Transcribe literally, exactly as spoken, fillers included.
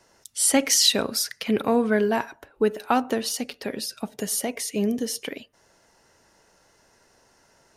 Sex shows can overlap with other sectors of the sex industry.